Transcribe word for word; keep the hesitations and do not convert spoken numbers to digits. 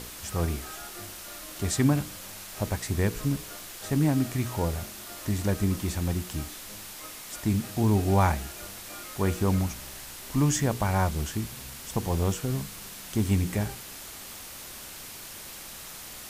ιστορίες. Και σήμερα θα ταξιδέψουμε σε μια μικρή χώρα της Λατινικής Αμερικής, στην Ουρουγουάη, που έχει όμως πλούσια παράδοση στο ποδόσφαιρο και γενικά